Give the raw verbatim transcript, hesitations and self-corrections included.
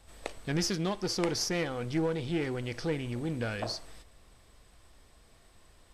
Now this is not the sort of sound you want to hear when you're cleaning your windows.